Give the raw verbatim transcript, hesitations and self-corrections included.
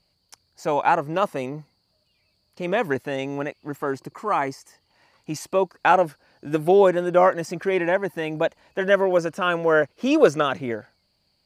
So out of nothing came everything when it refers to Christ. He spoke out of the void and the darkness and created everything, but there never was a time where He was not here.